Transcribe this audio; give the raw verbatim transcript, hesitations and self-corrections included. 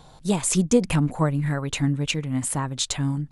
"Yes, he did come courting her," returned Richard in a savage tone.